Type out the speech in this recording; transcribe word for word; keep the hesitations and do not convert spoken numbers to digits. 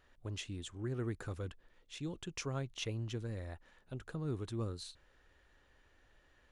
When she is really recovered, she ought to try change of air and come over to us.